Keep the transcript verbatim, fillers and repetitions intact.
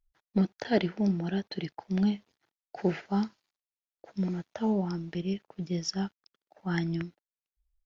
motari humura turi kumwe kuva ku munota wa mbere kugeza ku wa nyuma